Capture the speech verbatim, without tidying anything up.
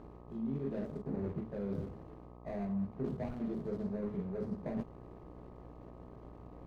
We knew that because um, this bond just wasn't working, it wasn't functioning.